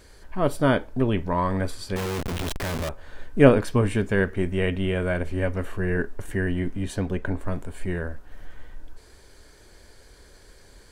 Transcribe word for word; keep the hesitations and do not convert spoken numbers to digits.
how it's not really wrong necessarily, but just kind of a, you know, exposure therapy, the idea that if you have a fear, a fear you, you simply confront the fear.